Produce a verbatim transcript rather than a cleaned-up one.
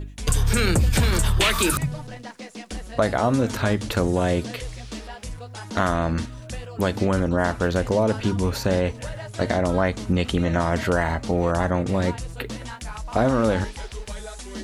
Like, I'm the type to like, um, like women rappers. Like, a lot of people say, like, I don't like Nicki Minaj rap, or I don't like, I haven't really heard